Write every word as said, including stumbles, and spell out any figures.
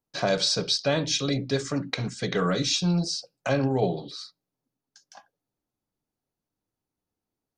have substantially different configurations and rules.